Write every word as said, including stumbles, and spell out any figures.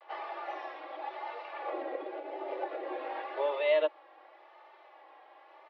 Vou ver.